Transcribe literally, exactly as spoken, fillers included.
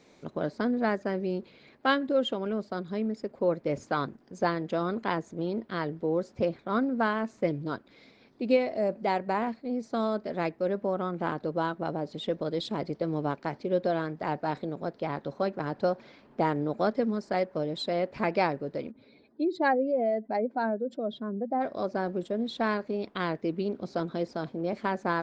خراسان رضوی و همینطور شامل استان‌هایی مثل کردستان، زنجان، قزوین، البرز، تهران و سمنان. دیگه در برخی ساعات رگبار باران، رعد و برق و وزش باد شدید موقتی رو دارن. در برخی نقاط گرد و خاک و حتی در نقاط مستعد بارش تگرگ داریم. این شرایط برای فردا چهارشنبه در آذربایجان شرقی، اردبیل، استان‌های ساحلی خزر،